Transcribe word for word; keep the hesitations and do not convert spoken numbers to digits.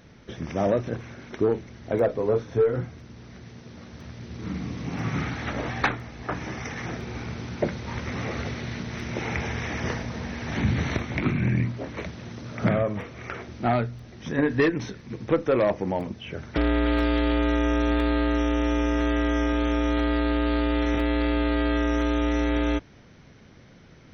Now let's go. I got the list here. Um, now, and it didn't put that off a moment. Sure.